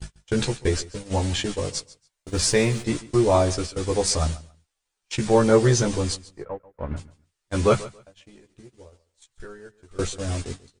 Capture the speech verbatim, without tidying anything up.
gentle face and woman she was, with the same deep blue eyes as her little son. She bore no resemblance to the elder woman, and looked, as she indeed was, superior to her surroundings.